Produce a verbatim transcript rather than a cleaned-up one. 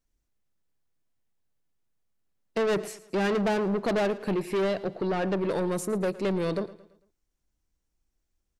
Evet, yani ben bu kadar kalifiye okullarda bile olmasını beklemiyordum.